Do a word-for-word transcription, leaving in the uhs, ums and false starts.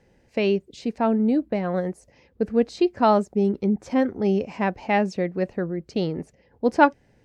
faith, she found new balance with what she calls being intently haphazard with her routines. We'll talk